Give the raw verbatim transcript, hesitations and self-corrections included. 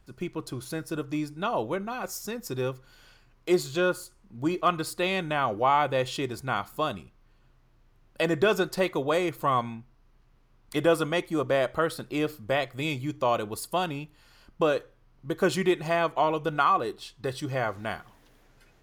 the people too sensitive. These no, we're not sensitive. It's just we understand now why that shit is not funny. And it doesn't take away from, it doesn't make you a bad person if back then you thought it was funny, but because you didn't have all of the knowledge that you have now.